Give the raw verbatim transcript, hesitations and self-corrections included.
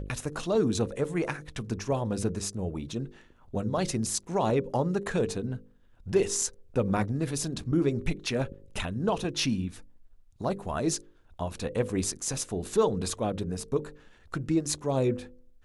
At the close of every act of the dramas of this Norwegian, one might inscribe on the curtain, "This, the magnificent moving picture, cannot achieve." Likewise, after every successful film described in this book, could be inscribed,